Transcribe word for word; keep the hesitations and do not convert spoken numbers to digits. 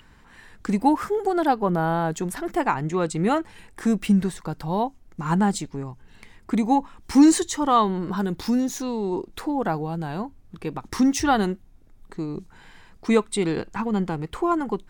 그리고 흥분을 하거나 좀 상태가 안 좋아지면 그 빈도수가 더 많아지고요. 그리고 분수처럼 하는 분수토라고 하나요? 이렇게 막 분출하는 그 구역질을 하고 난 다음에 토하는 것